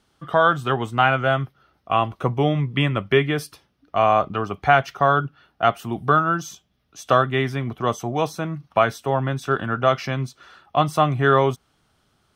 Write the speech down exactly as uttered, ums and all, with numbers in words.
cards, there was nine of them. Um, Kaboom being the biggest. Uh, there was a patch card, Absolute Burners, Stargazing with Russell Wilson, By Storm insert, Introductions, Unsung Heroes,